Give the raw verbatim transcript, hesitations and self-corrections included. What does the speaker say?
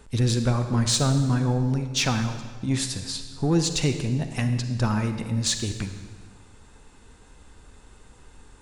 It is about my son, my only child, Eustace, who was taken and died in escaping.